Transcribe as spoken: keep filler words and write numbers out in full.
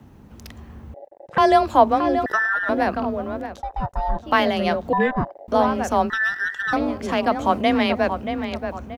ถ้าเรื่องพอว่ามึงว่าแบบกังวลว่าแบบไปอะไรเงี้ยกูลองซ้อมต้องใช้กับพอปได้ไหมแบบได้ไหมแบบ